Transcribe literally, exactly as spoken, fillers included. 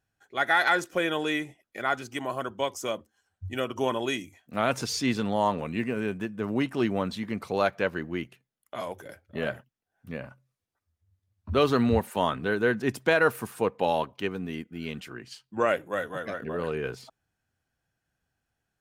Like I, I just play in a league and I just give them a hundred bucks up, you know, to go in a league. No, that's a season long one. You're gonna the, the weekly ones you can collect every week. Oh, okay. All yeah, right. yeah. Those are more fun. They're they're. It's better for football given the the injuries. Right, right, right, right. It right. really is.